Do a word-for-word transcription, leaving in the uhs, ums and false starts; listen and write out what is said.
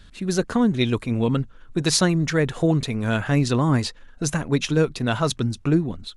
She was a kindly-looking woman, with the same dread haunting her hazel eyes as that which lurked in her husband's blue ones.